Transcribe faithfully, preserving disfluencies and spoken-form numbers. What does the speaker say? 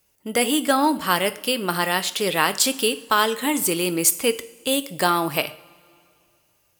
दहीगांव भारत के महाराष्ट्र राज्य के पालघर जिले में स्थित एक गांव है।